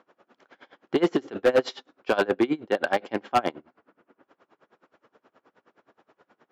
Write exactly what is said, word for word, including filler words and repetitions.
This is the best jalebi that I can find.